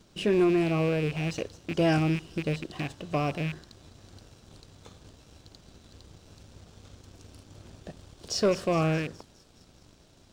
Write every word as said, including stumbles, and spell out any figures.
I'm sure Nomad already has it down. He doesn't have to bother. But so far,